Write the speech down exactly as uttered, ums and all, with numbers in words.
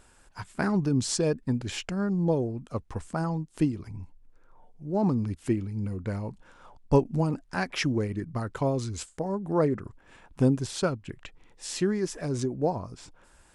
I found them set in the stern mold of profound feeling, womanly feeling, no doubt, but one actuated by causes far greater than the subject, serious as it was.